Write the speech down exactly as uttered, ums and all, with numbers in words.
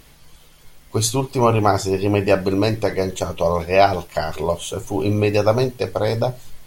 Quest'ultimo rimase irrimediabilmente agganciato al Real Carlos e fu immediatamente preda